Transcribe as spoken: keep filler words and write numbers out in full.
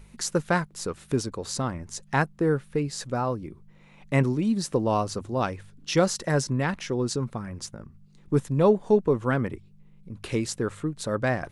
takes the facts of physical science at their face value and leaves the laws of life just as naturalism finds them, with no hope of remedy in case their fruits are bad.